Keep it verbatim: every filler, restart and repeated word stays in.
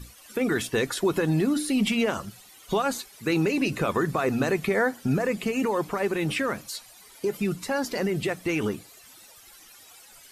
Fingersticks with a new C G M. Plus, they may be covered by Medicare, Medicaid, or private insurance if you test and inject daily.